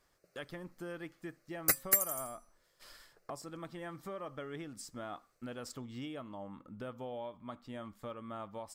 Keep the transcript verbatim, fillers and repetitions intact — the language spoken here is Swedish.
jag kan inte riktigt jämföra. Alltså det man kan jämföra Barry Hills med när det slog igenom, det var man kan jämföra med vad